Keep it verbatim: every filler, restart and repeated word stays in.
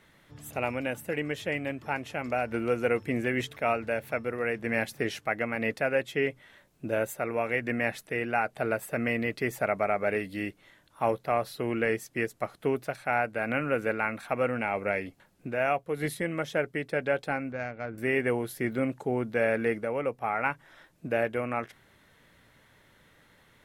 سلامونه ستړي مشئ. نن پنجشنبه د دوه زره پنځه ویشت کال د فبرورۍ د میاشتې شپږمه نیټه ده چې د سلواغې د میاشتې له اتلسمې نیټې سره برابرېږي او تاسو له اس بي اس پښتو څخه د نن ورځې لاند خبرونه اورئ. د اپوزیسیون مشر پیټر ډټن د غزې د اوسیدونکو د لیږدولو په اړه د ډونالد